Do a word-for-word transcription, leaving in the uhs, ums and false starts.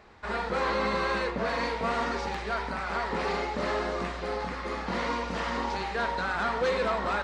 She got the highway, all right.